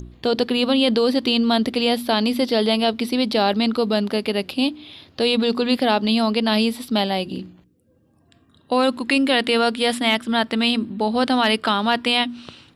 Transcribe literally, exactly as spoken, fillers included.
तो तकरीबन ये दो से तीन मंथ के लिए आसानी से चल जाएंगे। आप किसी भी जार में इनको बंद करके रखें तो ये बिल्कुल भी ख़राब नहीं होंगे, ना ही इससे स्मेल आएगी। और कुकिंग करते वक्त या स्नैक्स बनाते में बहुत हमारे काम आते हैं।